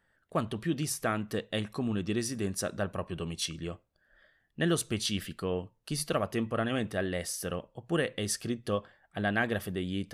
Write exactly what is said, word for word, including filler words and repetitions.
quanto più distante è il comune di residenza dal proprio domicilio. Nello specifico, chi si trova temporaneamente all'estero oppure è iscritto all'anagrafe degli